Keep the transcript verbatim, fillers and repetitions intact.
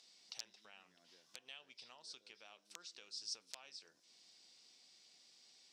tenth round. But now we can also give out first doses of Pfizer.